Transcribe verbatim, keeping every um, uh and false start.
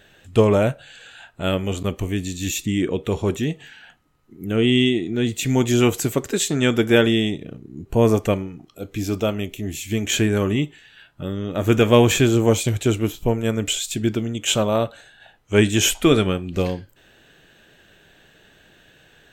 dole, można powiedzieć, jeśli o to chodzi. No i, no i ci młodzieżowcy faktycznie nie odegrali poza tam epizodami jakimś większej roli, a wydawało się, że właśnie chociażby wspomniany przez ciebie Dominik Szala wejdzie szturmem do